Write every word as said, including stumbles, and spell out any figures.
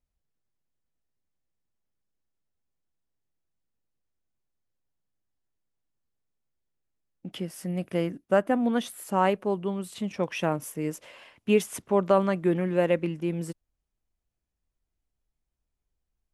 Kesinlikle. Zaten buna sahip olduğumuz için çok şanslıyız. Bir spor dalına gönül verebildiğimiz